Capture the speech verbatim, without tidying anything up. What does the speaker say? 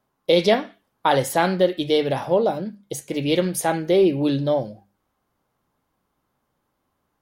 Ella, Alexander y Deborah Holland escribieron "Someday We'll Know".